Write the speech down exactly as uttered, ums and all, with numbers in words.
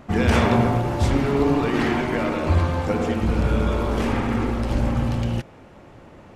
Down, sooner or later, gotta cut you down.